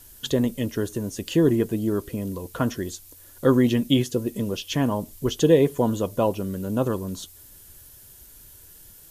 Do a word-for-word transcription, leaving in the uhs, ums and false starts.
standing interest in the security of the European Low Countries, a region east of the English Channel, which today forms up Belgium and the Netherlands.